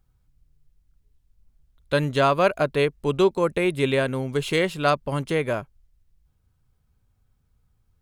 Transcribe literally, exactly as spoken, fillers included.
ਤੰਜਾਵਰ ਅਤੇ ਪੁਦੁਕੋਟਈ ਜ਼ਿਲ੍ਹਿਆਂ ਨੂੰ ਵਿਸ਼ੇਸ਼ ਲਾਭ ਪਹੁੰਚੇਗਾ।